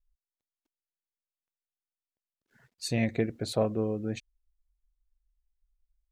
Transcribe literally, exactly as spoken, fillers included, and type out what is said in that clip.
Sim, aquele pessoal do, do